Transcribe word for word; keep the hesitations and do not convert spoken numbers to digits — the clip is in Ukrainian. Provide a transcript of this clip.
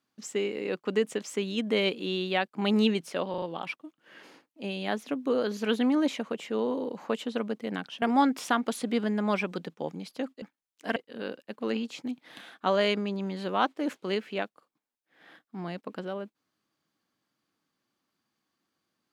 все, куди це все їде і як мені від цього важко. І я зробила, зрозуміла, що хочу, хочу зробити інакше. Ремонт сам по собі він не може бути повністю екологічний, але мінімізувати вплив, як ми показали